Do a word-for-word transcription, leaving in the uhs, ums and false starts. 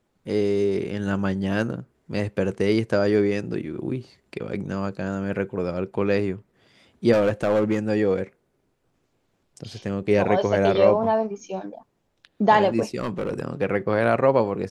eh, en la mañana me desperté y estaba lloviendo y uy, qué vaina bacana, me recordaba el colegio. Y ahora está volviendo a llover, entonces tengo que ir a No, eso recoger la que llueve es ropa. una bendición ya. Una Dale, pues. bendición, pero tengo que recoger la ropa porque